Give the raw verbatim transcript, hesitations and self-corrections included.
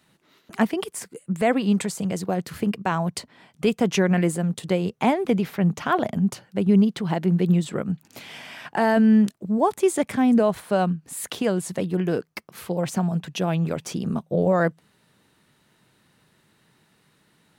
I think it's very interesting as well to think about data journalism today and the different talent that you need to have in the newsroom. Um, what is the kind of um, skills that you look for someone to join your team? Or